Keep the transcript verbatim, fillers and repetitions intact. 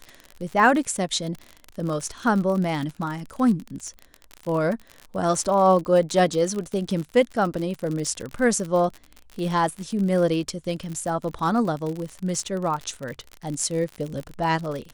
without exception the most humble man of my acquaintance, for, whilst all good judges would think him fit company for Mister Percival, he has the humility to think himself upon a level with Mister Rochfort and Sir Philip Baddely.